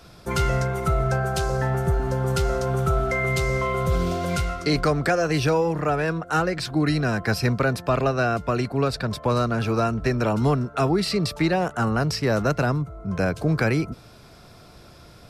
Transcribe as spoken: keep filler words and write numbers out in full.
I com cada dijous rebem Àlex Gorina, que sempre ens parla de pel·lícules que ens poden ajudar a entendre el món. Avui s'inspira en l'ànsia de Trump de conquerir